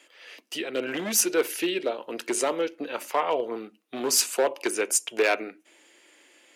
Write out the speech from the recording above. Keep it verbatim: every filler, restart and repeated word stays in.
Die Analyse der Fehler und gesammelten Erfahrungen muss fortgesetzt werden.